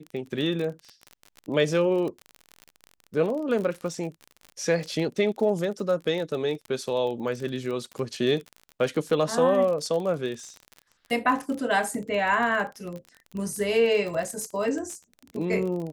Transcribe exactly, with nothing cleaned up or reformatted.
tem trilha. Mas eu, eu não lembro, tipo assim, certinho. Tem o Convento da Penha também, que o pessoal mais religioso curtir. Acho que eu fui lá Ah, só, só uma vez. tem parte cultural, assim, teatro, museu, essas coisas? Porque, Hum,